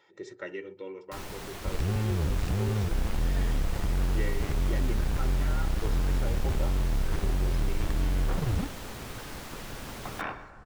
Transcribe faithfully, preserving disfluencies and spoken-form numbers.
que se cayeron todos los bancos de Estados Unidos. Y, y aquí en España, pues en esa época, en el dos mil